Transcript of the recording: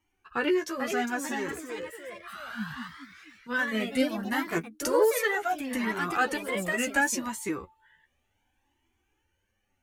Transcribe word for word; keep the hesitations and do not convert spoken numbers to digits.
ありがとうございます。まあね、でもなんかどうすればっていうのは、あ、でもレターしますよ。